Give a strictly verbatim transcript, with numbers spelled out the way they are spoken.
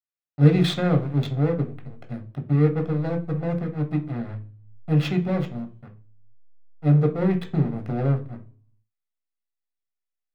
Lady Sarah is more than content to be able to love the mother of the air, and she does love her. And the boy, too, adores her.